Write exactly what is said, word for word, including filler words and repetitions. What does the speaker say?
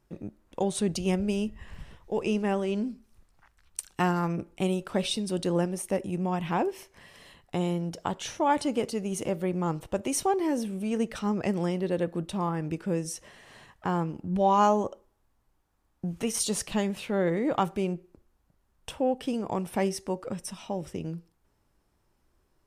also D M me or email in um, any questions or dilemmas that you might have. And I try to get to these every month, but this one has really come and landed at a good time because um, while this just came through, I've been talking on Facebook. It's a whole thing.